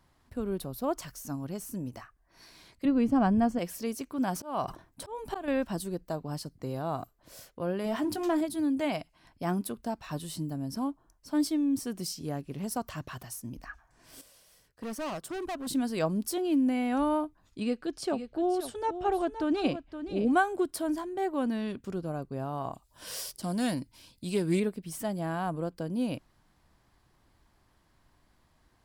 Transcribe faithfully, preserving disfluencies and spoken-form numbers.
표를 줘서 작성을 했습니다. 그리고 의사 만나서 엑스레이 찍고 나서 초음파를 봐주겠다고 하셨대요. 원래 한쪽만 해주는데 양쪽 다 봐주신다면서 선심 쓰듯이 이야기를 해서 다 받았습니다. 그래서 초음파 보시면서 염증이 있네요. 이게 끝이었고, 이게 끝이었고 수납하러 갔더니, 갔더니 오만 구천삼백 원을 부르더라고요. 저는 이게 왜 이렇게 비싸냐 물었더니